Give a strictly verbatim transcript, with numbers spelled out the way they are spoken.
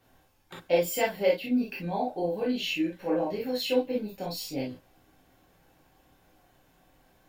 Elle servait uniquement aux religieux pour leur dévotion pénitentielle.